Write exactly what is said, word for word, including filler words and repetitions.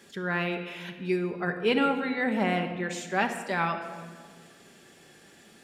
right? You are in over your head, you're stressed out,